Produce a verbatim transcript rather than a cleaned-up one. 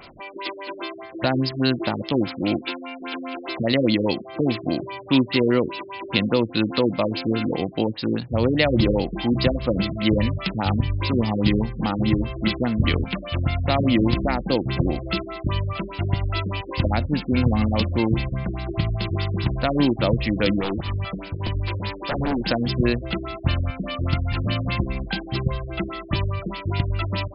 干丝炸豆腐。材料有豆腐、素蟹肉、甜豆丝、豆包丝、萝卜丝。调味料有胡椒粉、盐、糖、素蚝油、麻油及酱油。烧油炸豆腐，炸至金黄捞出，倒入少许的油，倒入干丝。